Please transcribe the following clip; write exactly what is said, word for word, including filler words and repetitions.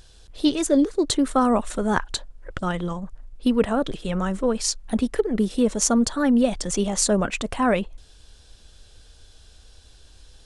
"He is a little too far off for that," replied Long. "He would hardly hear my voice, and he couldn't be here for some time yet, as he has so much to carry."